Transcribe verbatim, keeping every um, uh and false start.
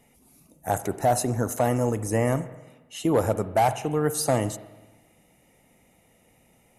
After passing her final exam, she will have a Bachelor of Science